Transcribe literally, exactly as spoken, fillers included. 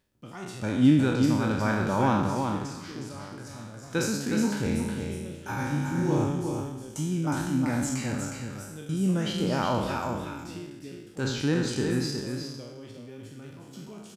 Bei ihm wird es noch eine Weile dauern. Das ist für ihn okay. Aber die Uhr, die macht ihn ganz kirre. Die möchte er auch. Das Schlimmste ist,